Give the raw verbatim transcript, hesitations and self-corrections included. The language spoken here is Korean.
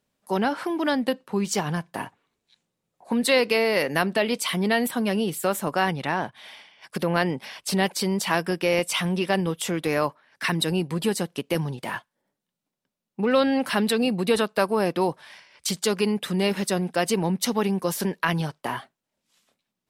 거나 흥분한 듯 보이지 않았다. 홈즈에게 남달리 잔인한 성향이 있어서가 아니라 그동안 지나친 자극에 장기간 노출되어 감정이 무뎌졌기 때문이다. 물론 감정이 무뎌졌다고 해도 지적인 두뇌 회전까지 멈춰버린 것은 아니었다.